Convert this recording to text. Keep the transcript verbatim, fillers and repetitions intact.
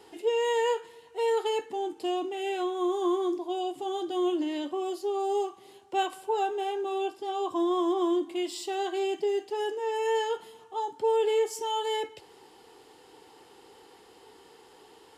Elle répond aux méandres, au vent dans les roseaux, parfois même au torrent qui charrie du tonnerre en polissant les pieds.